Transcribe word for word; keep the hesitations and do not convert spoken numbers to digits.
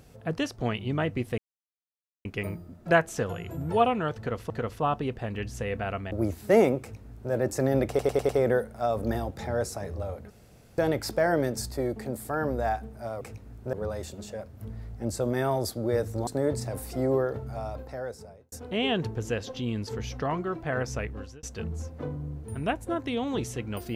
At this point, you might be thinking, that's silly. What on earth could a, could a floppy appendage say about a man? We think that it's an indicator of male parasite load. We've done experiments to confirm that uh, relationship. And so males with long snoods have fewer uh, parasites. And possess genes for stronger parasite resistance. And that's not the only signal